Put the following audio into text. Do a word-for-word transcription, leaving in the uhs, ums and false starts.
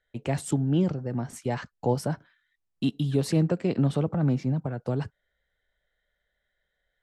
hay que asumir demasiadas cosas y, y yo siento que no solo para medicina, para todas las